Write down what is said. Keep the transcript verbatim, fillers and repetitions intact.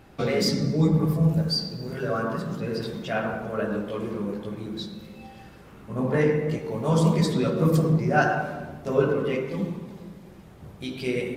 muy profundas y muy relevantes que ustedes escucharon, como la del doctor Roberto Ríos. Un hombre que conoce y que estudió a profundidad todo el proyecto y que